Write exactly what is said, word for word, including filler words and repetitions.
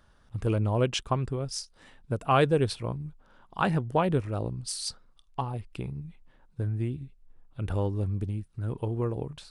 until a knowledge come to us that either is wrong, I have wider realms, I king, than thee, and hold them beneath no overlords.